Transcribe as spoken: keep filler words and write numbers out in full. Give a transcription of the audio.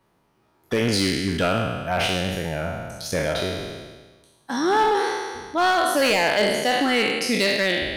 things you, you've done, Ashley, anything uh, stand out to you? Um, well, so yeah, it's definitely two different